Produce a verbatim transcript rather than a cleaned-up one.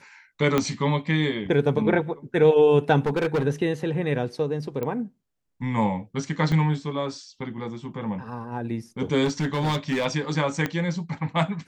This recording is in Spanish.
Pero sí como que, Pero tampoco, mm, recu- pero tampoco recuerdas quién es el General Zod en Superman. no, es que casi no me he visto las películas de Superman. Ah, listo. Entonces estoy como aquí así, o sea, sé quién es Superman,